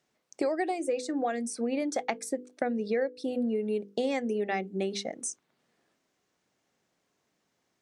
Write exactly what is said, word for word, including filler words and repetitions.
The organization wanted Sweden to exit from the European Union and the United Nations.